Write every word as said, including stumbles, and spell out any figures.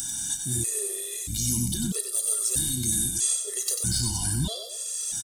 Guillaume deux, l'État allemand,